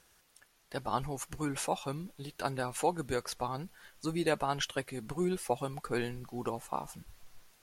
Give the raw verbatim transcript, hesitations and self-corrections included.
Der Bahnhof Brühl-Vochem liegt an der Vorgebirgsbahn sowie der Bahnstrecke Brühl-Vochem–Köln-Godorf Hafen.